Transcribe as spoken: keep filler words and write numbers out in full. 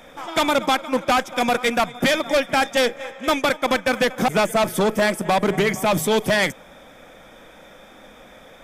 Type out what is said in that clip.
कमर but नु touch कमर कहंदा बिल्कुल टच नंबर कबड्डर दे खाजा साहब सो थैंक्स बाबर बेग साहब सो थैंक्स।